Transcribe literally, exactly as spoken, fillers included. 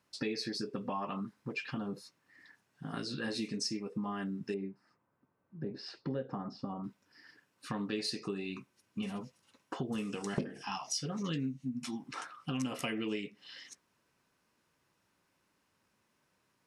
spacers at the bottom, which kind of, uh, as, as you can see with mine, they've, they've split on some from basically, you know, pulling the record out. So I don't really, I don't know if I really